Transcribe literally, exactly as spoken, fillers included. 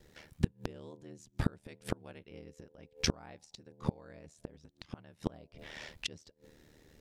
The build is perfect for what it is. It like drives to the chorus. There's a ton of like just